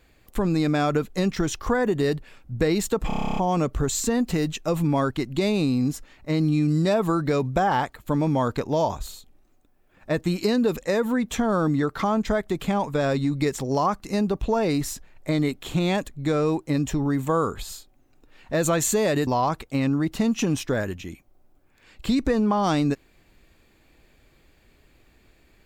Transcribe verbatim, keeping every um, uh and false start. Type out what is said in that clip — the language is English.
from the amount of interest credited based upon a percentage of market gains, and you never go back from a market loss. At the end of every term, your contract account value gets locked into place and it can't go into reverse. As I said, it's a lock and retention strategy. Keep in mind that